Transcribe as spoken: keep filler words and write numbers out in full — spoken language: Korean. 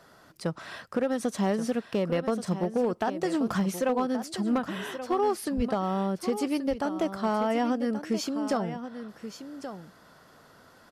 그렇죠. 그러면서 자연스럽게 그렇죠. 매번 저보고 딴 데 좀 가 있으라고 하는데 정말 서러웠습니다. 제 집인데 딴 데 가야 하는 그 심정.